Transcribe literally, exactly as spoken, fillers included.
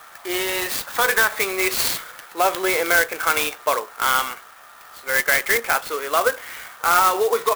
is photographing this lovely American honey bottle. Um, it's a very great drink, absolutely love it. Uh, what we've got